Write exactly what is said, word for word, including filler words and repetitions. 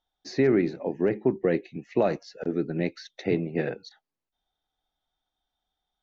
a series of record-breaking flights over the next ten years.